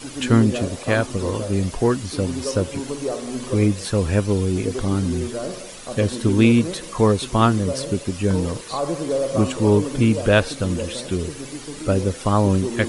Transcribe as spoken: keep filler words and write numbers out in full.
returned to the capital, the importance of the subject weighed so heavily upon me as to lead to correspondence with the generals, which will be best understood by the following